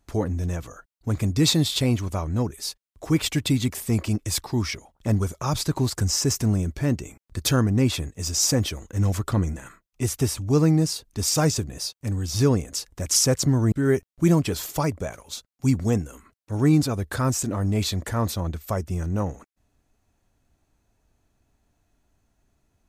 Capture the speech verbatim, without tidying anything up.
important than ever. When conditions change without notice, quick strategic thinking is crucial. And with obstacles consistently impending, determination is essential in overcoming them. It's this willingness, decisiveness, and resilience that sets Marine spirit. We don't just fight battles, we win them. Marines are the constant our nation counts on to fight the unknown.